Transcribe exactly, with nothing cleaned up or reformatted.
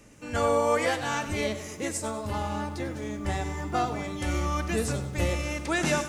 No, you're not here. It's so hard to remember when you disappeared with your